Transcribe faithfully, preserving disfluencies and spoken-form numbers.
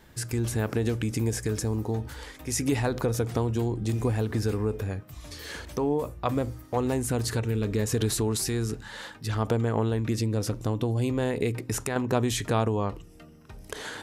Skills हैं, अपने जो टीचिंग स्किल्स हैं उनको किसी की हेल्प कर सकता हूँ जो जिनको हेल्प की ज़रूरत है। तो अब मैं ऑनलाइन सर्च करने लग गया ऐसे रिसोर्सेज जहाँ पे मैं ऑनलाइन टीचिंग कर सकता हूँ। तो वहीं मैं एक स्कैम का भी शिकार हुआ।